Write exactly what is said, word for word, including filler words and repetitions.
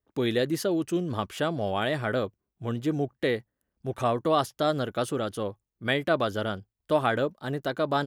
पयल्या दिसा वचून म्हापश्यां म्होवाळें हाडप, म्हणजे मुकटें, मुखावटो आसता नरकासुराचो, मेळटा बाजारांत, तो हाडप आनी ताका बांद